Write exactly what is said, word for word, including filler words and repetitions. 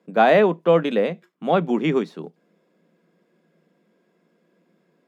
গায়ে উত্তৰ দিলে, মই বুঢ়ী হৈছোঁ।